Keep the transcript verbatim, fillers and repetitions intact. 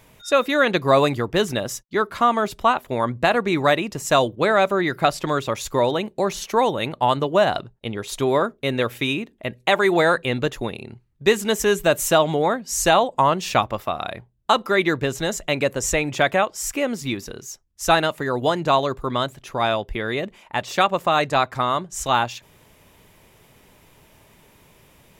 So if you're into growing your business, your commerce platform better be ready to sell wherever your customers are scrolling or strolling on the web, in your store, in their feed, and everywhere in between. Businesses that sell more sell on Shopify. Upgrade your business and get the same checkout Skims uses. Sign up for your one dollar per month trial period at shopify.com slash